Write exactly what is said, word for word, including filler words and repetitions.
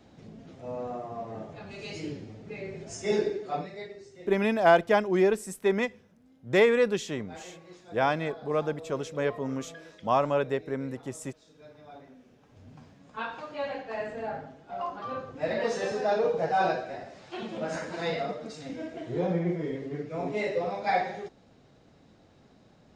Sisteminin erken uyarı sistemi devre dışıymış. Yani burada bir çalışma yapılmış. Marmara depremindeki sistem.